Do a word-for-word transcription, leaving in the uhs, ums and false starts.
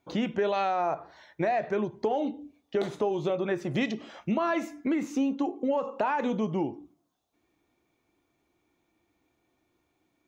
aqui pela, né, pelo tom que eu estou usando nesse vídeo, mas me sinto um otário, Dudu.